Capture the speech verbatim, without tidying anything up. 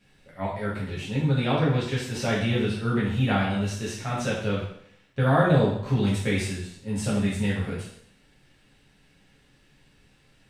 air conditioning, but the other was just this idea of this urban heat island, this, this concept of there are no cooling spaces in some of these neighborhoods.